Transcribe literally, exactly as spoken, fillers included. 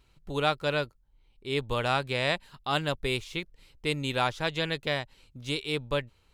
पूरा करग। एह् बड़ा गै अनअपेक्षत ते निराशाजनक ऐ जे एह् बड्ड